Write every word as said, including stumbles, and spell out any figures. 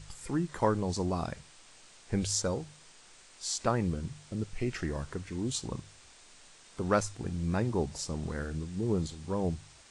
three cardinals alive, himself, Steinman, and the Patriarch of Jerusalem. The rest lay mangled somewhere in the ruins of Rome,